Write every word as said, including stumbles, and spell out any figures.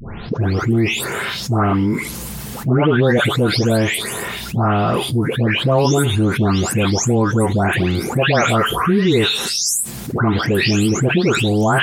with me. Um, another great episode today uh, with Ed Sullivan, whose name was said before. Go back and check out our previous conversation, which I think was the last